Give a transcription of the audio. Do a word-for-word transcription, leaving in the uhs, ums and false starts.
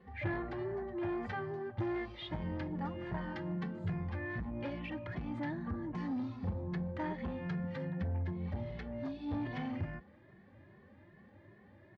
Je mis au guichet d'en face et je pris un demi-tarif. Il est